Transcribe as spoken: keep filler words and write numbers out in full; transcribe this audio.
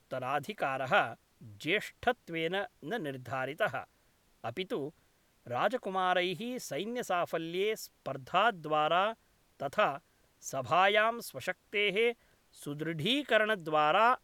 उत्तराधिकारः ज्येष्ठत्वेन न निर्धारितः, अपि तु राजकुमारैः सैन्यसाफल्ये स्पर्धाद्वारा तथा सभायां स्वशक्तेः सुदृढीकरणद्वारा